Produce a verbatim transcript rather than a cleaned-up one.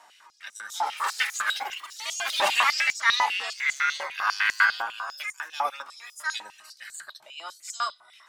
Ayun, so,